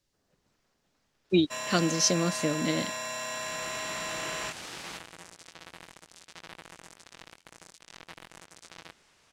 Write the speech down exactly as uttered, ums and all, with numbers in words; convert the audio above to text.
いい感じしますよね。